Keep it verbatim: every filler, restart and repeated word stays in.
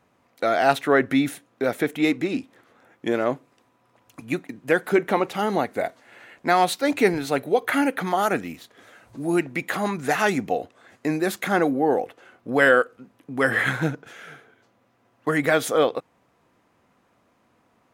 uh, asteroid B fifty-eight B. You know, you there could come a time like that. Now, I was thinking, is like, what kind of commodities would become valuable in this kind of world where where where you guys uh,